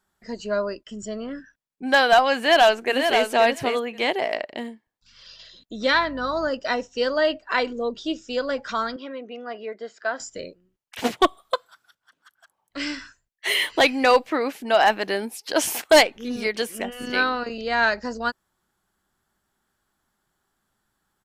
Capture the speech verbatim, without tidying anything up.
Could you wait, continue? No, that was it. I was gonna say, I so I totally say. get it. Yeah, no, like, I feel like, I low-key feel like calling him and being like, you're disgusting. Like, no proof, no evidence, just like, you're disgusting. No, yeah, because once